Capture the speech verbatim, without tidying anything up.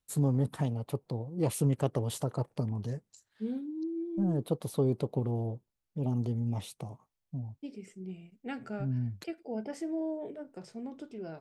積むみたいなちょっと休み方をしたかったので、うーん。えーちょっとそういうところを選んでみました。うん。いいですね。なんか、うん。結構私も、なんかその時は、